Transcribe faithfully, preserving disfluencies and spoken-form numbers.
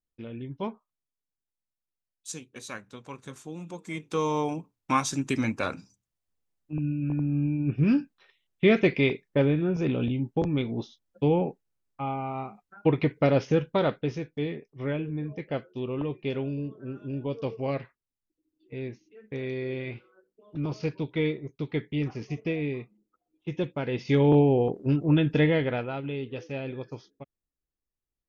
¿El Olimpo? Sí, exacto, porque fue un poquito más sentimental. Mm, ujú. Fíjate que Cadenas del Olimpo me gustó, ah, porque para ser para P S P realmente capturó lo que era un, un- un God of War. Este, no sé tú qué, tú qué pienses, si te, si te pareció un- una entrega agradable, ya sea el God of War.